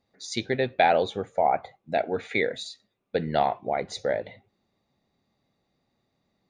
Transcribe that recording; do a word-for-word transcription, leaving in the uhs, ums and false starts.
Secretive battles were fought that were fierce, but not widespread.